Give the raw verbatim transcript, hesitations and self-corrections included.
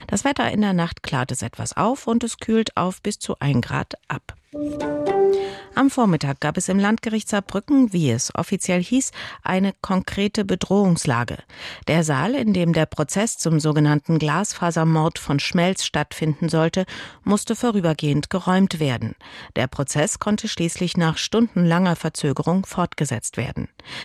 Das Wetter in der Nacht klart es etwas auf und es kühlt auf bis zu ein Grad ab. Am Vormittag gab es im Landgericht Saarbrücken, wie es offiziell hieß, eine konkrete Bedrohungslage. Der Saal, in dem der Prozess zum sogenannten Glasfasermord von Schmelz stattfinden sollte, musste vorübergehend geräumt werden. Der Prozess konnte schließlich nach stundenlanger Verzögerung fortgesetzt werden.